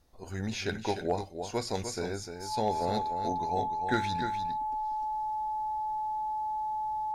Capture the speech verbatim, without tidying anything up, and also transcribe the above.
Rue Michel Corroy, soixante-seize, cent vingt au Grand Quevilly.